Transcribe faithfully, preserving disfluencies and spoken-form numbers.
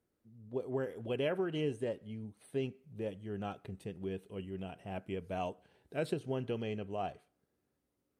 wh- where whatever it is that you think that you're not content with or you're not happy about, that's just one domain of life.